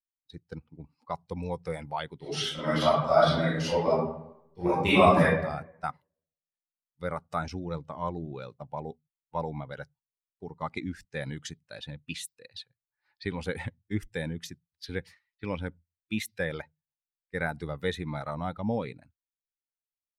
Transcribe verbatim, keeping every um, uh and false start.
sitten kattomuotojen vaikutuksessa saattaa esimerkiksi olla tulla tilanteita, että verrattain suurelta alueelta valu, valumavedet purkaakin yhteen yksittäiseen pisteeseen. Silloin se, yhteen yksi, se, silloin se pisteelle kerääntyvä vesimäärä on aikamoinen.